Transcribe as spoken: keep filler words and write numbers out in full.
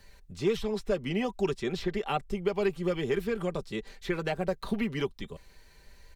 যে সংস্থায় বিনিয়োগ করেছেন সেটি আর্থিক ব্যাপারে কিভাবে হেরফের ঘটাচ্ছে সেটা দেখাটা খুবই বিরক্তিকর।